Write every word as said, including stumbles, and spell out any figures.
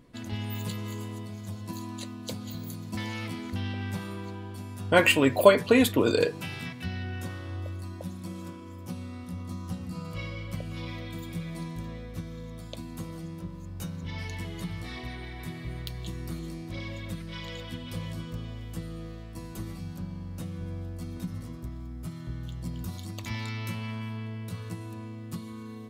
Actually quite pleased with it.